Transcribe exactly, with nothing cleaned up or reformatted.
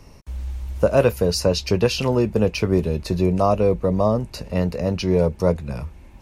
The edifice has traditionally been attributed to Donato Bramante and Andrea Bregno.